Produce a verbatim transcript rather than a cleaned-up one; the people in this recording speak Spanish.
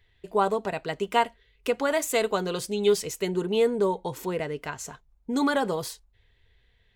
adecuado para platicar, que puede ser cuando los niños estén durmiendo o fuera de casa. Número dos.